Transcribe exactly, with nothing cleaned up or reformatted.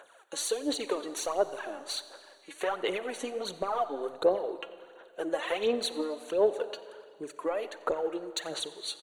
As soon as he got inside the house, he found everything was marble and gold, and the hangings were of velvet with great golden tassels.